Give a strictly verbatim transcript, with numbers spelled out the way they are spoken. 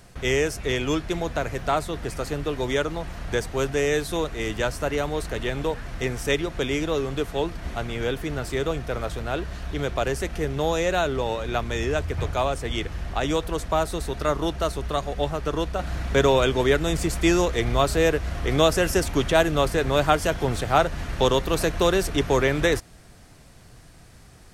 Es el último tarjetazo que está haciendo el gobierno. Después de eso eh, ya estaríamos cayendo en serio peligro de un default a nivel financiero internacional, y me parece que no era lo, la medida que tocaba seguir. Hay otros pasos, otras rutas, otras hojas de ruta, pero el gobierno ha insistido en no hacer, en no hacerse escuchar y no, hacer, no dejarse aconsejar por otros sectores, y por ende